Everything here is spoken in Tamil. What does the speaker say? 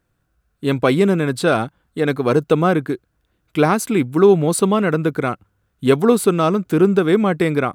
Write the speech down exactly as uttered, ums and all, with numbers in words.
என் பையன நினைச்சா எனக்கு வருத்தமா இருக்கு. கிளாஸ்ல இவ்ளோ மோசமா நடந்துக்கறான், எவ்ளோ சொன்னாலும் திருந்தவே மாட்டேங்கிறான்.